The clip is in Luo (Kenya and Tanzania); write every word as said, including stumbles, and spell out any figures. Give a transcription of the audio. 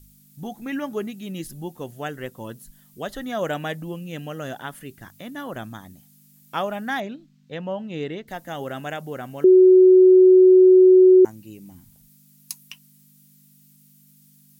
Buk miluongo ni Guinness Book of World Records wacho ni aora maduong'ie moloyo Afrika en aora mane? Aora Nile ema ong'ere kaka aora marabora moloyo ngima.